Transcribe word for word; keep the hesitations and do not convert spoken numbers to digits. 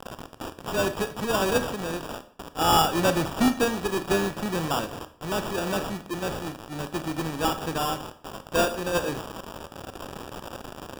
See, see our listeners, uh, you know, there's two things that are very true in life. Unless you, unless you, unless you, you know, think you're getting Orthodox, that, you know, is,